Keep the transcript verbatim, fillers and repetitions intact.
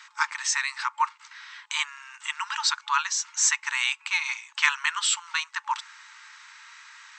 a crecer en Japón. En, en números actuales se cree que, que al menos un veinte por ciento